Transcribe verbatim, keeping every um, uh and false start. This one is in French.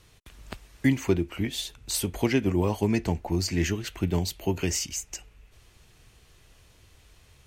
Une fois de plus, ce projet de loi remet en cause les jurisprudences progressistes.